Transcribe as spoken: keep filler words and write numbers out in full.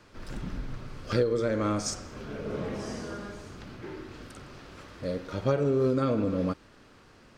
おはようございます。カファルナウムの